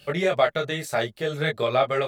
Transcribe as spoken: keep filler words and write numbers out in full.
ପଡ଼ିଆ ବାଟ ଦେଇ ସାଇକେଲରେ ଗଲାବେଳ